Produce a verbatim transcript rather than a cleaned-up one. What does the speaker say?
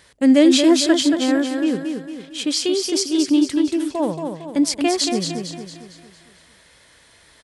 And then she has such an air of youth. She seems this evening twenty-four, and scarcely less.